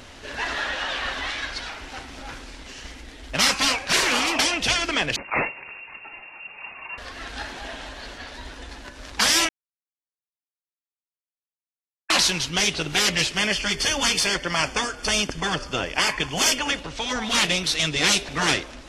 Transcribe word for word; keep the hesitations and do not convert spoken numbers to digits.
And I thought, come on to the ministry. Me to the Baptist ministry two weeks after my thirteenth birthday. I could legally perform weddings in the eighth grade.